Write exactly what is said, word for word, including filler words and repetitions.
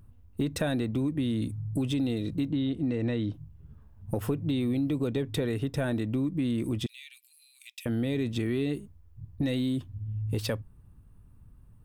Hitande duuɓi ujinere ɗiɗi e nayi, o fuɗɗi windugo deftere hitande duuɓi ujinere go'o e tammere jewenaayi e sappo.